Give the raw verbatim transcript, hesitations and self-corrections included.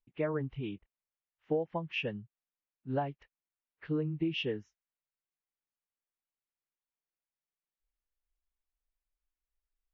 guaranteed. Full function. Light. Clean dishes.